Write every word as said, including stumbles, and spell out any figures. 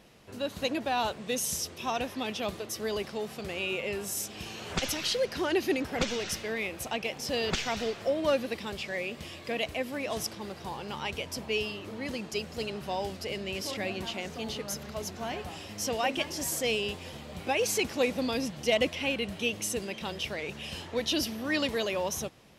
The thing about this part of my job that's really cool for me is it's actually kind of an incredible experience. I get to travel all over the country, go to every Oz Comic Con. I get to be really deeply involved in the Australian Championships of Cosplay. So I get to see basically the most dedicated geeks in the country, which is really, really awesome.